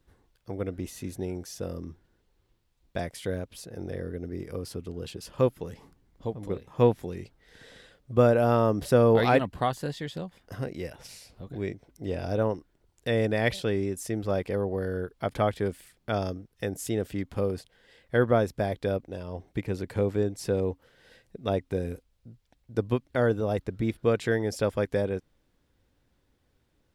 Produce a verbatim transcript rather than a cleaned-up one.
I'm going to be seasoning some backstraps, and they are going to be oh so delicious. Hopefully. Hopefully. Gonna, hopefully. But, um, so. Are you going to process yourself? Uh, yes. Okay. We, yeah, I don't. And actually, it seems like everywhere I've talked to um, and seen a few posts, everybody's backed up now because of COVID. So, like the, the, or the, like the beef butchering and stuff like that, it,